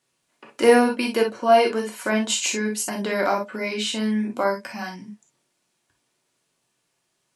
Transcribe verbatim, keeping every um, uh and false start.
They will be deployed with French troops under Operation Barkhane.